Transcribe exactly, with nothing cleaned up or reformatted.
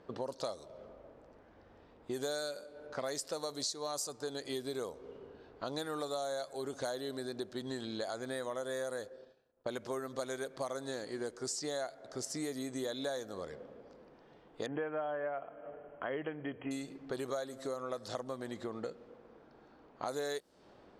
പുറത്താകും. ഇത് ക്രൈസ്തവ വിശ്വാസത്തിന് എതിരോ അങ്ങനെയുള്ളതായ ഒരു കാര്യവും ഇതിൻ്റെ പിന്നിലില്ല. അതിനെ വളരെയേറെ പലപ്പോഴും പലർ പറഞ്ഞ് ഇത് ക്രിസ്തീയ ക്രിസ്തീയ രീതിയല്ല എന്ന് പറയും. എൻ്റേതായ ഐഡൻറ്റിറ്റി പരിപാലിക്കുവാനുള്ള ധർമ്മം എനിക്കുണ്ട്. അത്